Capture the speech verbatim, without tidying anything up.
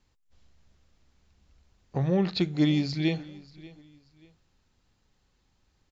мультик гризли